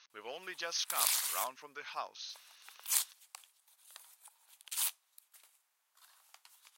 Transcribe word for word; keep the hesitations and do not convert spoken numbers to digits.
We've only just come round from the house.